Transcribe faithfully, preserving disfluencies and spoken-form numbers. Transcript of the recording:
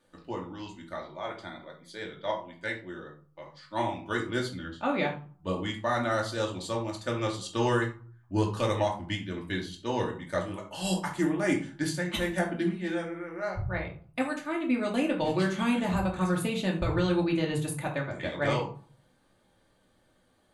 important rules, because a lot of times, like you said, adults, we think we're uh, strong, great listeners. Oh, yeah. But we find ourselves when someone's telling us a story, we'll cut them off and beat them and finish the story because we're like, oh, I can relate. This same thing happened to me. Da, da, da, da. Right. And we're trying to be relatable. We're trying to have a conversation, but really what we did is just cut their budget, right? Go.